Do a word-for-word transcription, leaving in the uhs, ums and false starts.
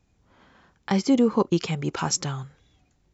I still do hope it can be passed down